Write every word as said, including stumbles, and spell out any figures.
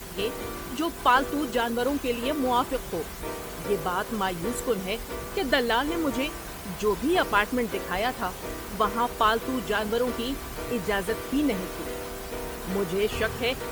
जो पालतू जानवरों के लिए मुआफिक हो। ये बात मायूस कुन है कि दलाल ने मुझे जो भी अपार्टमेंट दिखाया था वहाँ पालतू जानवरों की इजाजत ही नहीं थी। मुझे शक है